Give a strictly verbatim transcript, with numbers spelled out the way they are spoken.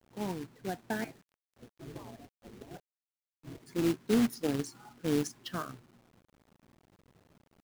going to a dive to influence Prince Charming.